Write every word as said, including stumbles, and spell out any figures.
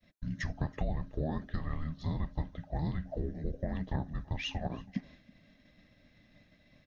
Il giocatore può anche realizzare particolari combo con entrambi i personaggi.